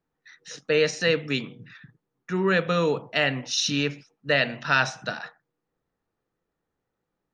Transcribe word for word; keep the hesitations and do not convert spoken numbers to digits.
space-saving, durable and cheap than pasta.